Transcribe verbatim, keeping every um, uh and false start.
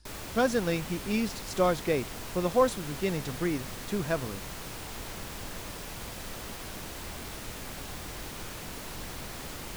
Presently he eased Star's gait, for the horse was beginning to breathe too heavily.